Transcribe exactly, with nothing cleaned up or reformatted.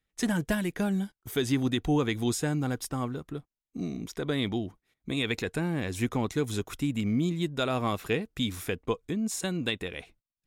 Tu sais, dans le temps à l'école, là, vous faisiez vos dépôts avec vos scènes dans la petite enveloppe. Là. Hum, c'était bien beau. Mais avec le temps, ce vieux compte-là vous a coûté des milliers de dollars en frais, puis vous ne faites pas une scène d'intérêt.